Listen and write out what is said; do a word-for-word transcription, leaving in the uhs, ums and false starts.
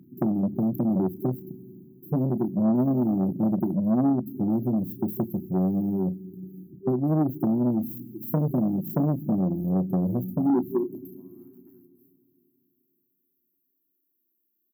from intention was just trying to get new, trying to get new tools in a specific way. But really found something, something like that.